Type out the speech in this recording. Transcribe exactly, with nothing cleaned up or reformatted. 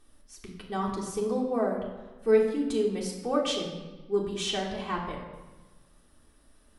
Speak not a single word, for if you do, misfortune will be sure to happen."